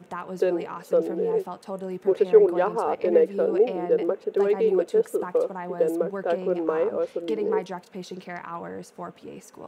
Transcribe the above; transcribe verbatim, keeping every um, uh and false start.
That was really awesome for me. I felt totally prepared going into my interview, and like I knew what to expect when I was working, um, getting my direct patient care hours for P A school.